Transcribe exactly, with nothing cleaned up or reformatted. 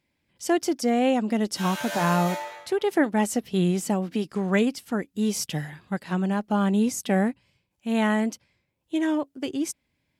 So today I'm going to talk about two different recipes that would be great for Easter. We're coming up on Easter, and, you know, the Easter